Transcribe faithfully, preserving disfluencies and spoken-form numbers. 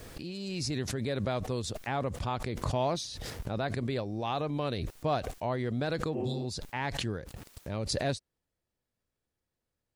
Easy to forget about those out-of-pocket costs. Now, that can be a lot of money, but are your medical bills accurate? Now, it's estimated